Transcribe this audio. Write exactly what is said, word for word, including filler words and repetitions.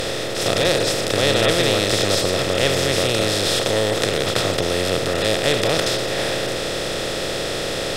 So yeah, it's, it's man, everything is picking up a lot. Everything is just skyrocketing. I can't believe it, bro. Yeah, hey, but